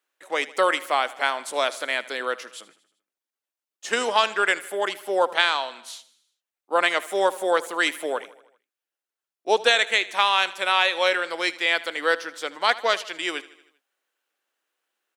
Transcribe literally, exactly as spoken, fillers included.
weighed thirty-five pounds less than Anthony Richardson. two hundred forty-four pounds, running a four four three forty. We'll dedicate time tonight, later in the week, to Anthony Richardson. But my question to you is,